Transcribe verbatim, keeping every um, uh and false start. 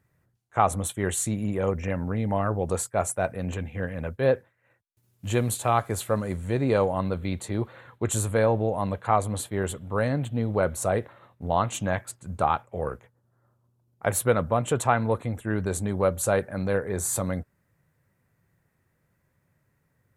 Cosmosphere C E O Jim Remar will discuss that engine here in a bit. Jim's talk is from a video on the V two, which is available on the Cosmosphere's brand new website, launch next dot org. I've spent a bunch of time looking through this new website, and there is some